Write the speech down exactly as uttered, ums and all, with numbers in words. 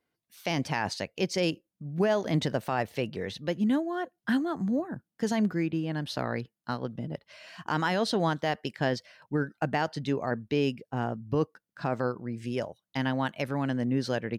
fantastic. It's a well into the five figures. But you know what? I want more because I'm greedy and I'm sorry. I'll admit it. Um, I also want that because we're about to do our big uh, book cover reveal. And I want everyone in the newsletter to